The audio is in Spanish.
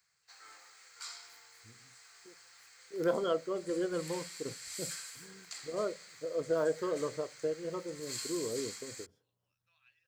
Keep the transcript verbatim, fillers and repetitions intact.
Cuidado de alcohol que viene el monstruo. No, o sea, eso, los abstemios lo tenían crudo ahí, entonces.